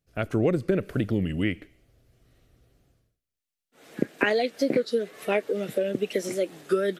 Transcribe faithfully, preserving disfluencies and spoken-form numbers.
after what has been a pretty gloomy week. I like to go to the park with my family because it's like good